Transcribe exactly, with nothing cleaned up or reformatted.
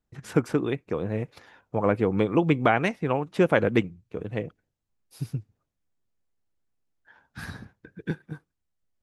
thực sự ấy, kiểu như thế. Hoặc là kiểu mình lúc mình bán ấy thì nó chưa phải là đỉnh kiểu như thế.